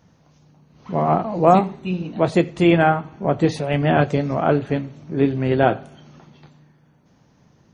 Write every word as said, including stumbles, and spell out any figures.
وستين وتسعمائة وألف للميلاد.